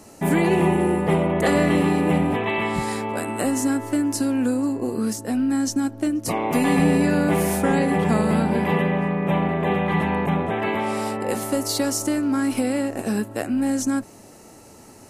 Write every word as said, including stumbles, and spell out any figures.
Every day, when there's nothing to lose and there's nothing to be afraid of. If it's just in my head, then there's nothing.